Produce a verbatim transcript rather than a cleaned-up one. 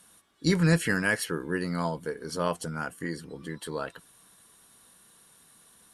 Even if you're an expert, reading all of it is often not feasible due to lack of